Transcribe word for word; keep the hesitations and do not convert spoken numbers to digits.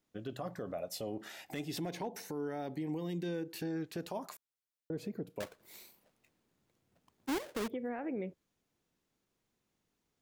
to talk to her about it. So thank you so much, Hope, for uh, being willing to, to, to talk for her Secrets book. Thank you for having me.